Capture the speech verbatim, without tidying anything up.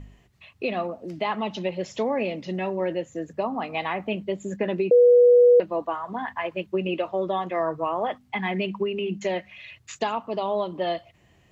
you know, that much of a historian to know where this is going. And I think this is going to be of Obama. I think we need to hold on to our wallet. And I think we need to stop with all of the